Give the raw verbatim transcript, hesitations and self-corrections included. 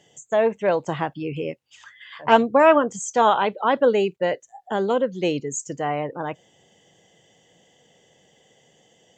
So thrilled to have you here. Um, where I want to start, I, I believe that a lot of leaders today, well, I